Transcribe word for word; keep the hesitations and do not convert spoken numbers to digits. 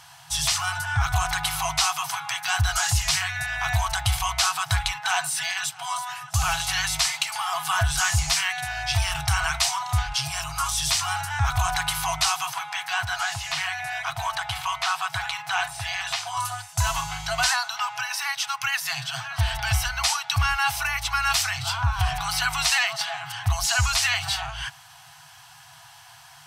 A conta que faltava foi pegada no iceberg. A conta que faltava tá quentada sem resposta. Vários Jazzbeak, mano, vários iceberg. Dinheiro tá na conta, dinheiro não se explana. A conta que faltava foi pegada no iceberg. A conta que faltava tá quentada sem resposta. Tava trabalhando no presente, no presente. Pensando muito mais na frente, mais na frente. Conserva os dentes, conserva os dentes.